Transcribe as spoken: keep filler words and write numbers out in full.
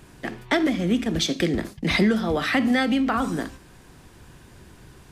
لا، أما هذيك مشاكلنا نحلوها وحدنا بين بعضنا.